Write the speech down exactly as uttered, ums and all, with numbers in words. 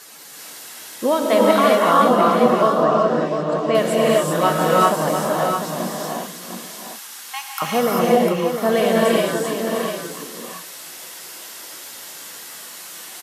Luonteemme aikaa mukaan helpottui, mutta perseemme lakki arvoista. Pekka Helenius ja Leena Leena.